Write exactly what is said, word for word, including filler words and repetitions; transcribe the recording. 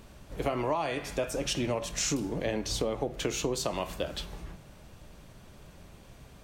if I'm right, that's actually not true, and so I hope to show some of that.